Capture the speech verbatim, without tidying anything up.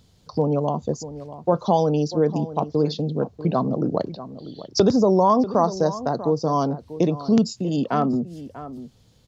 colonial office or colonies where the populations were predominantly white. So this is a long process that goes on. It includes the um,